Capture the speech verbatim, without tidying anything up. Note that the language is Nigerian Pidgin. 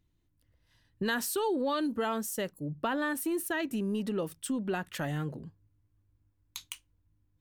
Na so one brown circle balance inside the middle of two black triangles.